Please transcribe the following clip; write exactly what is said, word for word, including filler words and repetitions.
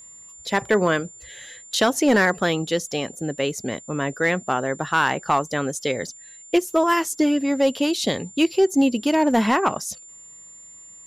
Chapter one. Chelsea and I are playing Just Dance in the basement when my grandfather, Baha'i, calls down the stairs. It's the last day of your vacation. You kids need to get out of the house.